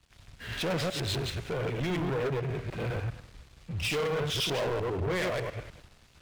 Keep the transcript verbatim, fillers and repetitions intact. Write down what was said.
Just as if uh, you read that uh, Jonah swallowed a whale,